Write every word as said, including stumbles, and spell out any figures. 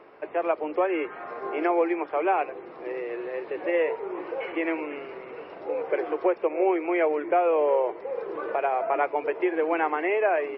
La charla puntual y, y no volvimos a hablar. El, el T C tiene un, un presupuesto muy, muy abultado para, para competir de buena manera y